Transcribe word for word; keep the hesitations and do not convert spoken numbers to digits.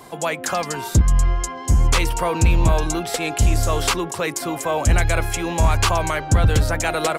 White covers. Ace Pro Nemo, Lucian Kiso, Sloop Clay Tufo, and I got a few more I call my brothers. I got a lot of